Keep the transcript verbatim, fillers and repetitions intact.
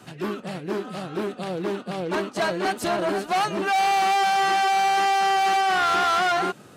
الجنة رزق